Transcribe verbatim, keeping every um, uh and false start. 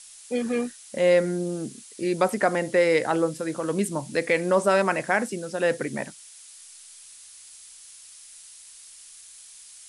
Ujú. Em, y básicamente Alonso dijo lo mismo, de que no sabe manejar si no sale de primero.